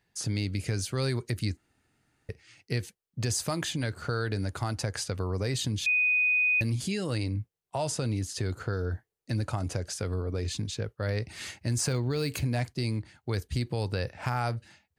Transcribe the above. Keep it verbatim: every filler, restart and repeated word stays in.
to me, because really, if you, if dysfunction occurred in the context of a relationship, then healing also needs to occur in the context of a relationship, right? And so really connecting with people that have